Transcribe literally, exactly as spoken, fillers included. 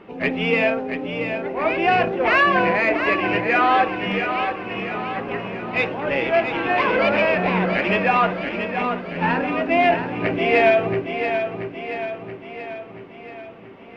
E via, e via. Buon viaggio! Eh, arrivederci! E arrivederci, arrivederci! Arrivederci! E via, e via.